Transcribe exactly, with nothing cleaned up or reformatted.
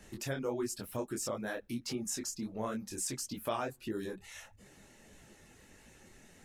We tend always to focus on that eighteen sixty-one to sixty-five period.